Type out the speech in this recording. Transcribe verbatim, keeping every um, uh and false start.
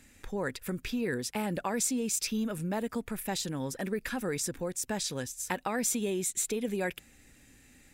Support from peers and R C A's team of medical professionals and recovery support specialists at R C A's state-of-the-art